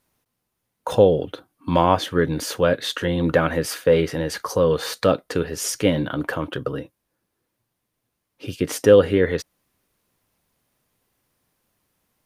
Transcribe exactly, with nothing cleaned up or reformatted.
Cold, moss-ridden sweat streamed down his face and his clothes stuck to his skin uncomfortably. He could still hear his